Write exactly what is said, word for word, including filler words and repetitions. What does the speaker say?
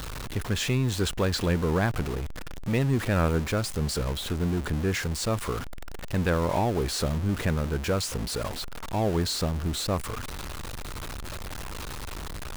If machines displace labor rapidly, men who cannot adjust themselves to the new conditions suffer, and there are always some who cannot adjust themselves, always some who suffer.